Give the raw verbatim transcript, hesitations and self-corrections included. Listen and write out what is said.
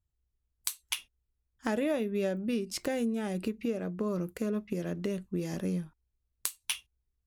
Aryo i wi abic ka inyayo ki pyera aboro kelo pyeradek wiye aryo.